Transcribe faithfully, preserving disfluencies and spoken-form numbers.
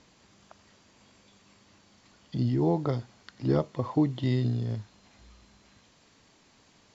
йога для похудения